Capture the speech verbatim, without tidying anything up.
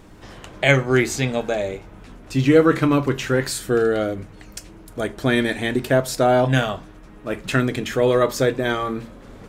every single day. Did you ever come up with tricks for, uh, like, playing it handicap style? No. Like, turn the controller upside down,